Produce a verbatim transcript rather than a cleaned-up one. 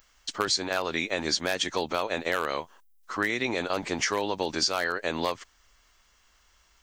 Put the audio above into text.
personality and his magical bow and arrow, creating an uncontrollable desire and love